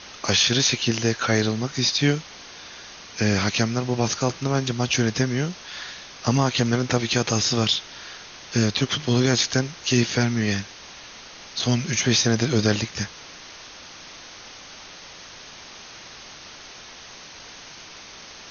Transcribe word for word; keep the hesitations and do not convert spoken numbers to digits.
aşırı şekilde kayrılmak istiyor. E, hakemler bu baskı altında bence maç yönetemiyor. Ama hakemlerin tabii ki hatası var. E, Türk futbolu gerçekten keyif vermiyor yani. Son üç beş senedir özellikle.